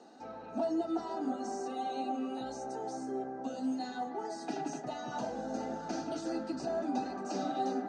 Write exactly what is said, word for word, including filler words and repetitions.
When the mama sang us to sleep, but now we're stressed out. Wish we could turn back time.